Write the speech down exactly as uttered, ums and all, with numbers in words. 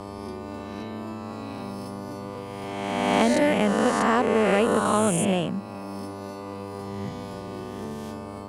Enter and put out right column name.